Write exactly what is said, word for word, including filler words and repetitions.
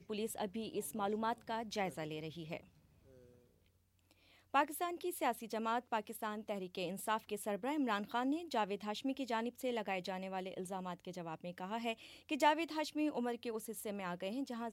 Police अभी इस मालूमात का जायजा ले रही है। पाकिस्तान की सियासी जमात पाकिस्तान तहरीक-ए-इंसाफ के सरबराह इमरान खान ने जावेद हाशमी की जानिब से लगाए जाने वाले इल्ज़ामात के जवाब में कहा है कि जावेद हाशमी उम्र के उस हिस्से में आ गए हैं जहां